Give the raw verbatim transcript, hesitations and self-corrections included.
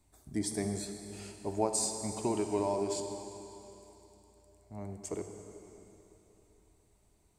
these things of what's included with all this. And for the